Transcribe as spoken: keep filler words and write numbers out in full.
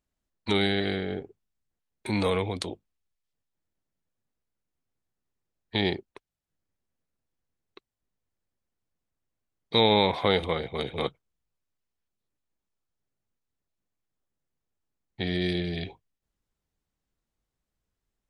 えー、なるほど。ええ、ああ、はいはいはいはい。ええ、